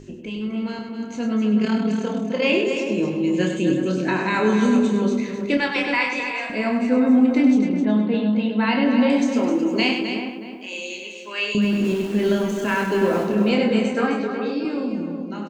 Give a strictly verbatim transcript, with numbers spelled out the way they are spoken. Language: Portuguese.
E tem uma, se eu não me engano, são três filmes, assim, os, a- a- os últimos, porque na verdade é, é um filme muito antigo, então tem, tem várias versões, né? Ele foi, ele foi lançado, a primeira versão é de